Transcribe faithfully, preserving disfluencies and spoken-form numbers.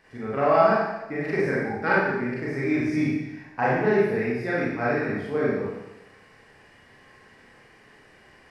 Si no trabajas, tienes que ser constante, tienes que seguir. Sí, hay una diferencia abismal en el sueldo.